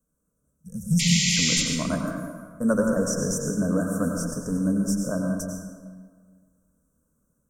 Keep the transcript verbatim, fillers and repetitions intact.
Too much demonic. In other cases, there's no reference to demons, and